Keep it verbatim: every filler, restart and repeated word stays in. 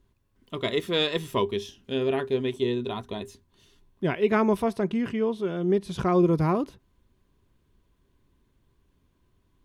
Oké, okay, even, even focus. Uh, we raken een beetje de draad kwijt. Ja, ik hou me vast aan Kyrgios, uh, mits de schouder het houdt.